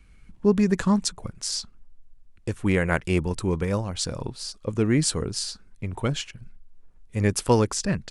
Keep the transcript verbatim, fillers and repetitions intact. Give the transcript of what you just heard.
will be the consequence if we are not able to avail ourselves of the resource in question in its full extent.